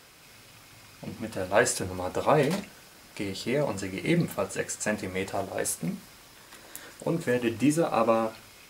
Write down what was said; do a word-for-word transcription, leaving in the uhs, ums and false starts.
Und mit der Leiste Nummer drei gehe ich her und säge ebenfalls sechs Zentimeter Leisten und werde diese aber